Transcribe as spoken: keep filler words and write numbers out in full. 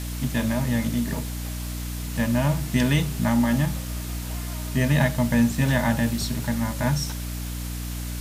Ini channel, yang ini grup. Channel, pilih namanya, pilih icon pensil yang ada di sudut kanan atas.